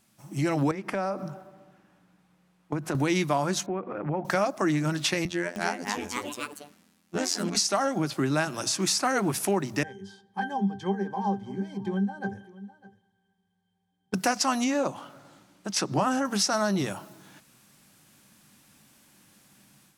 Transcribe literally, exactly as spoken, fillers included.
You going to wake up with the way you've always w- woke up, or are you going to change your attitude? Listen, we started with relentless. We started with forty days. I know majority of all of you, you ain't doing none of it. But that's on you. That's one hundred percent on you.